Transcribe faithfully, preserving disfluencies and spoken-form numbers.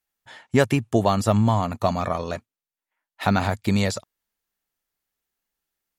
ja tippuvansa maan kamaralle. Hämähäkkimies